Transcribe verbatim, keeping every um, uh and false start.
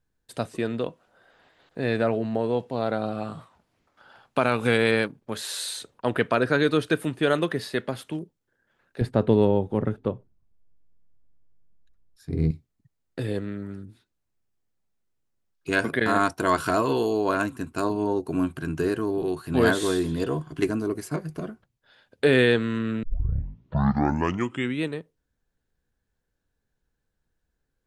está haciendo eh, de algún modo para, para que, pues, aunque parezca que todo esté funcionando, que sepas tú que está todo correcto. Sí. Em, ¿Y has, Porque, has trabajado o has intentado como emprender o generar algo de pues, dinero aplicando lo que sabes hasta ahora? em, pero el año que viene